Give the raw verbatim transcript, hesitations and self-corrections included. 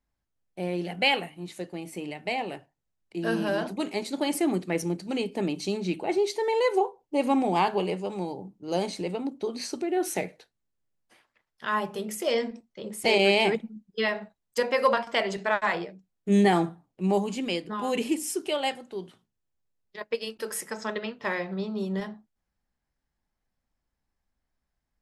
É, Ilhabela, a gente foi conhecer Ilhabela e muito Aham. bonito. A gente não conheceu muito, mas muito bonito também, te indico. A gente também levou. Levamos água, levamos lanche, levamos tudo e super deu certo. Ai, tem que ser, tem que ser, porque hoje É, em dia. Já pegou bactéria de praia? não, morro de medo. Por Nossa, isso que eu levo tudo. já peguei intoxicação alimentar, menina.